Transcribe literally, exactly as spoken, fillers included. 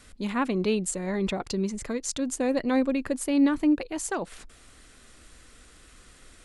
You have indeed, sir, interrupted Missus Coates, stood so that nobody could see nothing but yourself.